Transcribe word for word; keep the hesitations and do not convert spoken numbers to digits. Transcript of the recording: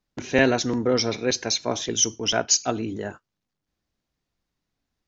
Pel que fa a les nombroses restes fòssils oposats a l'illa.